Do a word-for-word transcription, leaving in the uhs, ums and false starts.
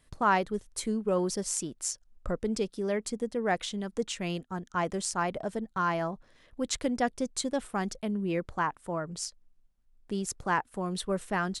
plied with two rows of seats, perpendicular to the direction of the train on either side of an aisle, which conducted to the front and rear platforms. These platforms were found